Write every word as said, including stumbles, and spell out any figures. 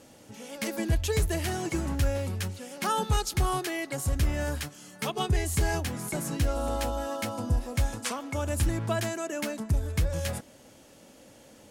Even the trees they held you away. How much more made us in here? Papa may say what's us yo. Some go to sleep but they know they wake up.